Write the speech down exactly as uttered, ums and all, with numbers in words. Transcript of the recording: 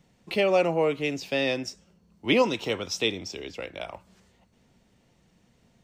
Carolina Hurricanes fans, we only care about the Stadium Series right now.